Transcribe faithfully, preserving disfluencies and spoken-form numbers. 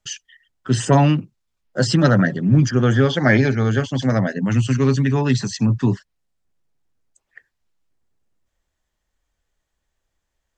que são acima da média. Muitos jogadores deles, a maioria dos jogadores deles são acima da média, mas não são jogadores individualistas, acima de tudo.